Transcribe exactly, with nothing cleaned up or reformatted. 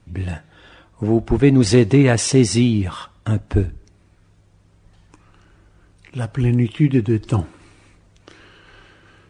Vous pouvez nous aider à saisir un peu la plénitude de temps.